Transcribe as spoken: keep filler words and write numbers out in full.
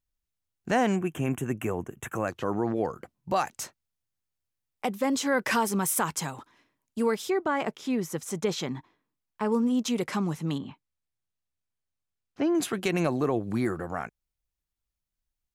Then we came to the guild to collect our reward, but... Adventurer Kazuma Sato, you are hereby accused of sedition. I will need you to come with me. Things were getting a little weird around.